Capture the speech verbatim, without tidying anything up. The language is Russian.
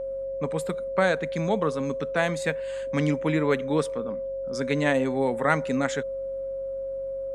Но поступая таким образом, мы пытаемся манипулировать Господом, загоняя Его в рамки наших